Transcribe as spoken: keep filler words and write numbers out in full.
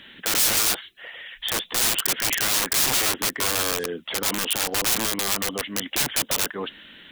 Se tenemos que fixar el cambio desde que chegamos ao goberno no ano dos mil quince para que os